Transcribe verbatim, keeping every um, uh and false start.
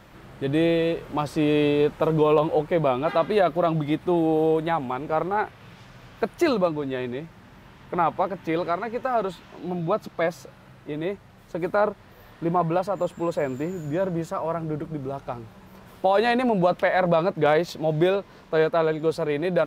Jadi masih tergolong oke banget, tapi ya kurang begitu nyaman karena kecil bangkunya ini. Kenapa kecil? Karena kita harus membuat space ini sekitar lima belas atau sepuluh sentimeter biar bisa orang duduk di belakang. Pokoknya ini membuat P R banget guys, mobil Toyota Land Cruiser ini. Dan